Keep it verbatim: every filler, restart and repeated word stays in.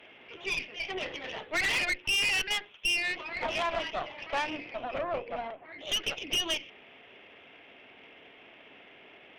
We're not we're scared. I'm not scared. Show me to do it.